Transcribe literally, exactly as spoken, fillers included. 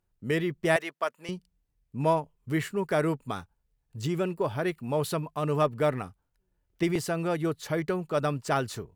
मेरी प्यारी पत्नी, म विष्णुका रूपमा जीवनको हरेक मौसम अनुभव गर्न तिमीसँग यो छैटौँ कदम चाल्छु।